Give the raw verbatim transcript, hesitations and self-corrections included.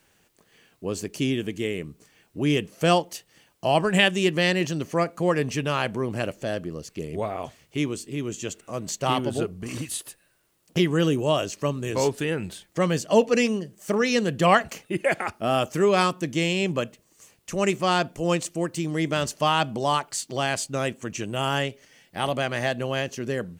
was the key to the game. We had felt Auburn had the advantage in the front court, and Johni Broome had a fabulous game. Wow. He was he was just unstoppable. He was a beast. He really was from this both ends. From his opening three in the dark yeah. uh, throughout the game, but twenty-five points, fourteen rebounds, five blocks last night for Johni. Alabama had no answer there.